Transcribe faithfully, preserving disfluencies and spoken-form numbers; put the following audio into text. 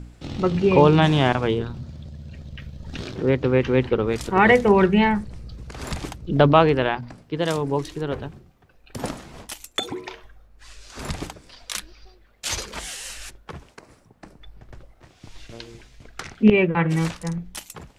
बग्गी खोलना नहीं आया भैया। वेट वेट वेट करो वेट करो। सारे तोड़ दिया। डब्बा किधर है? किधर है वो बॉक्स? किधर होता है? ये घर में होता है।